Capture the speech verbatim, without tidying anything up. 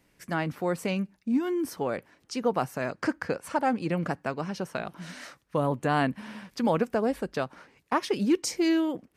ninety-four saying 윤솔 찍어봤어요. 크크 사람 이름 같다고 하셨어요. Well done. 좀 어렵다고 했었죠. Actually, you two